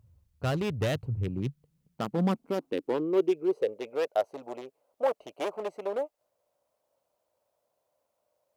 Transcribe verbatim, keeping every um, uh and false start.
কালি death ভেলীত তাপমাত্ৰা তেপন্ন degree centigrade আছিল বুলি মই ঠিকেই শুনিছিলোনে?